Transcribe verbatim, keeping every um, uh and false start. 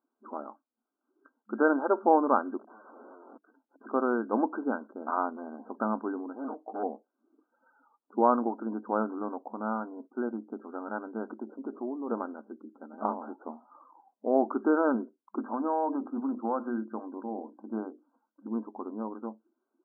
좋아요. 그때는 헤드폰으로 안 듣고 스피커를 너무 크지 않게 아, 네. 적당한 볼륨으로 해놓고 좋아하는 곡들은 이제 좋아요 눌러놓거나 아니 플레이리스트에 저장을 하는데 그때 진짜 좋은 노래 만났을 때 있잖아요. 아, 그렇죠. 어, 그때는 그 저녁에 기분이 좋아질 정도로 되게 기분이 좋거든요. 그래서